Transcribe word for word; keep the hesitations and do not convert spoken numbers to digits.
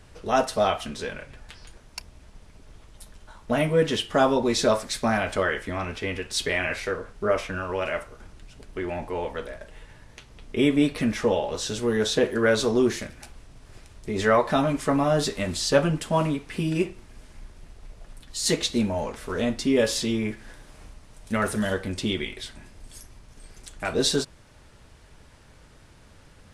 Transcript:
Lots of options in it. Language is probably self-explanatory if you want to change it to Spanish or Russian or whatever. So we won't go over that. A V control, this is where you'll set your resolution. These are all coming from us in seven twenty p sixty mode for N T S C North American T Vs. Now this is